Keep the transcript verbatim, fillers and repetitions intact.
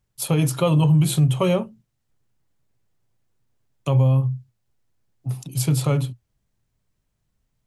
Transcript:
Zwar jetzt gerade noch ein bisschen teuer, aber ist jetzt halt,